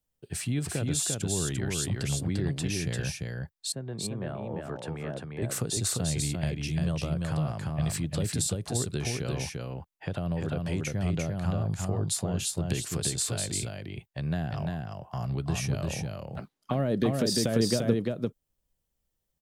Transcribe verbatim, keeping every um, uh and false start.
If you've if got, you've a, got story a story or something, or something weird, to, weird share, to share, send an, send email, an email over to me at bigfoot society at gmail dot com. And if you'd like to support this show, show, head on over head to patreon dot com forward slash the Bigfoot Society. And now, and now on with the, on show. With the show. All right, Bigfoot Society, they've got the